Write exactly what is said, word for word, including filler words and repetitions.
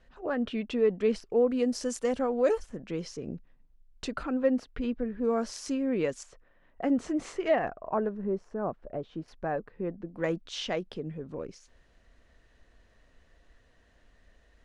I want you to address audiences that are worth addressing, to convince people who are serious and sincere. Olive herself, as she spoke, heard the great shake in her voice.